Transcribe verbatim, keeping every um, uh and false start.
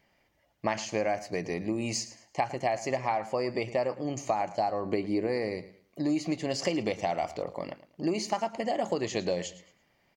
مشورت بده. لوئیس تحت تاثیر حرفای بهتر اون فرد قرار بگیره، لوئیس میتونست خیلی بهتر رفتار کنه. لوئیس فقط پدر خودشو داشت.